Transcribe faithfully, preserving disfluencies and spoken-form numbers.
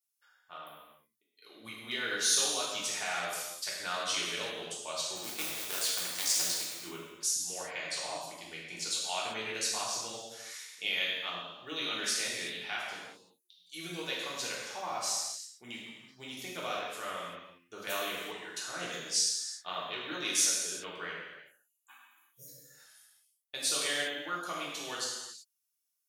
Um, we, we are so lucky to have technology available to us where we can do this from a distance. We can do it s- more hands off. We can make things as automated as possible. And um, really understanding that you have to, even though that comes at a cost, when you when you think about it from the value of what your time is, um, it really is a no brainer. And so, Aaron, we're coming towards